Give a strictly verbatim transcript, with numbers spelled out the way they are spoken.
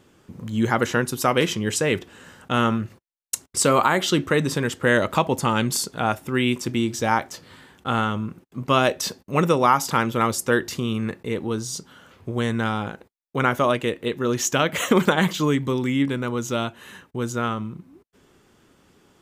you have assurance of salvation. You're saved. Um, so I actually prayed the sinner's prayer a couple times, uh, three to be exact. Um, but one of the last times when I was thirteen, it was when, uh, when I felt like it, it really stuck, when I actually believed and I was, uh, was, um,